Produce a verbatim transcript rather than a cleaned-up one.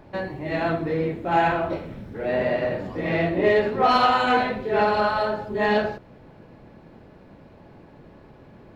And him be found dressed in his righteousness.